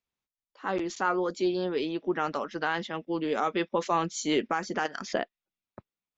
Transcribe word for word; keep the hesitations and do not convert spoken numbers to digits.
他与萨洛皆因尾翼故障导致的安全顾虑而被迫放弃巴西大奖赛。